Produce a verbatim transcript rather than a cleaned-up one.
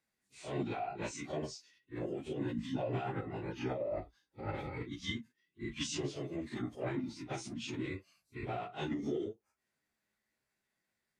fin de la, la séquence, et on retourne à une vie normale, manager, euh, équipe, et puis si on se rend compte que le problème ne s'est pas solutionné, et ben, à nouveau,